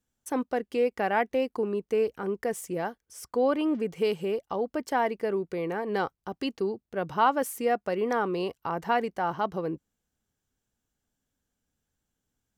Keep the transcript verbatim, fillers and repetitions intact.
सम्पर्के karate कुमिते अङ्कस्य scoring विधेः औपचारिकरूपेण न, अपितु प्रभावस्य परिणामे आधारिताः भवन्ति।